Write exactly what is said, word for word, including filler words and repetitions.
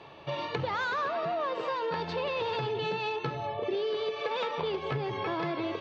क्या समझेंगे प्रीत किस पर